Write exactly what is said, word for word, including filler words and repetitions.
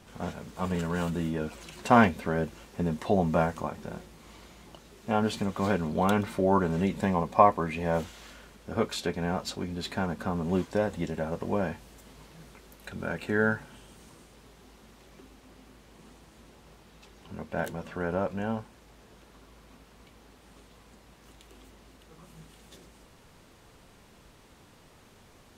I, I mean around the uh, tying thread, and then pull them back like that. Now I'm just going to go ahead and wind forward, and the neat thing on a popper is you have the hook sticking out, so we can just kind of come and loop that to get it out of the way. Come back here. I'm going to back my thread up now.